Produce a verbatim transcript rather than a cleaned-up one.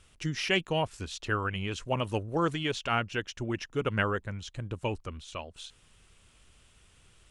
To shake off this tyranny is one of the worthiest objects to which good Americans can devote themselves.